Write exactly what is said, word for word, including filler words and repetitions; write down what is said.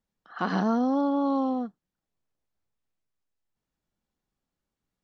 はあ。